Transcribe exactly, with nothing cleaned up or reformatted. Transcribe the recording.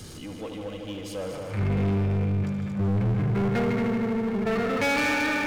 you, what you want to hear. So.